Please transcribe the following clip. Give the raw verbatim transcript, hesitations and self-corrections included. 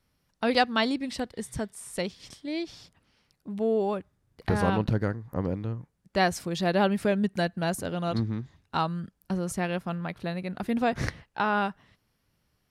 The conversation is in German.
Aber ich glaube, mein Lieblingsshot ist tatsächlich, wo der äh, Sonnenuntergang am Ende. Der ist voll schön. Der hat mich vorher an Midnight Mass erinnert. Mhm. Um, also Serie von Mike Flanagan. Auf jeden Fall. äh,